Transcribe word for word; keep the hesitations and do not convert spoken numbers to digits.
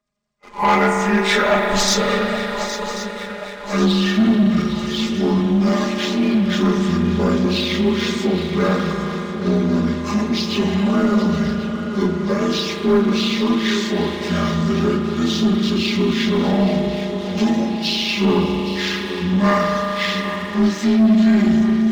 On a future episode, as humans were naturally driven by the search for better, and when it comes to hiring, the best way to search for a candidate isn't to search at all. Don't search, match with Indeed.